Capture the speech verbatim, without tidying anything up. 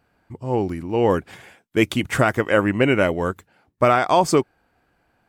Holy Lord. They keep track of every minute I work, but I also